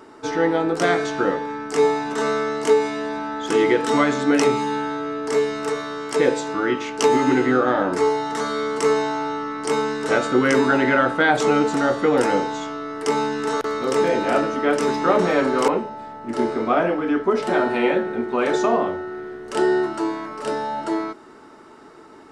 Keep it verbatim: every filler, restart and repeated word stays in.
string on the backstroke. So you get twice as many hits for each movement of your arm. That's the way we're going to get our fast notes and our filler notes. Okay, now that you got your strum hand going, you can combine it with your push-down hand and play a song.